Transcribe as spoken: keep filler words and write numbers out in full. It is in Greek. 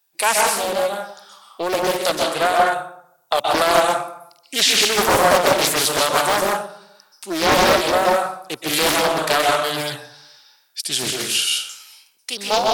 κάθε μέρα όλα και τα μικρά, απλά, ίσως λίγο φοβάται τις πράγματα που η άλλη απλά επιλέγουμε να κάνουμε στη ζωή τους.